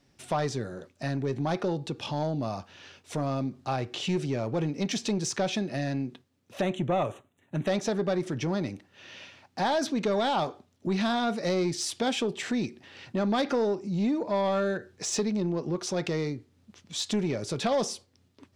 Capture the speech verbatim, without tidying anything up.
Pfizer and with Michael De Palma from IQVIA. What an interesting discussion, and thank you both. And thanks everybody for joining. As we go out, we have a special treat. Now, Michael, you are sitting in what looks like a studio. So tell us